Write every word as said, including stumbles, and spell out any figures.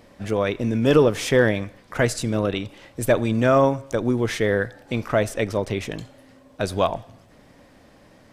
joy in the middle of sharing Christ's humility is that we know that we will share in Christ's exaltation as well.